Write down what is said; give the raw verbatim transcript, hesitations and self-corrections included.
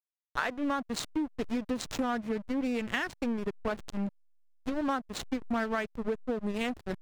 I do not dispute that you discharge your duty in asking me the question. You will not dispute my right to withhold the answer.